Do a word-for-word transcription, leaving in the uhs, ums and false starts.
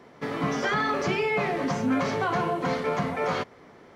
Some tears must fall.